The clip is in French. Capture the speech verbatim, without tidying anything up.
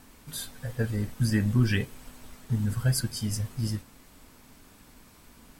Elle avait épousé Baugé, une vraie sottise, disait-on.